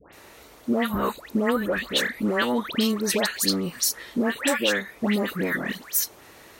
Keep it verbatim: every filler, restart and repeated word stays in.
No hope, no adventure, no one to reject me, no pleasure, and no pyramids.